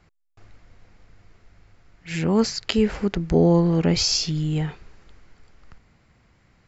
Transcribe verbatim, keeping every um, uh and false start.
жесткий футбол россия